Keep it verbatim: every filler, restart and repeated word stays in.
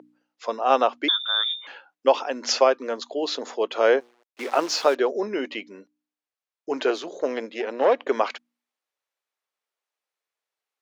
von A nach B noch einen zweiten ganz großen Vorteil. Die Anzahl der unnötigen Untersuchungen, die erneut gemacht werden,